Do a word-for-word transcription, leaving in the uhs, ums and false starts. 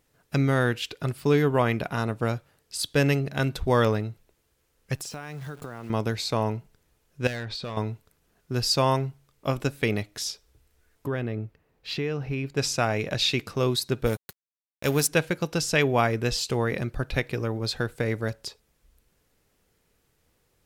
emerged and flew around Annabra, spinning and twirling. It sang her grandmother's song, their song, the song of the phoenix. Grinning, Sheil heaved a sigh as she closed the book. It was difficult to say why this story in particular was her favourite.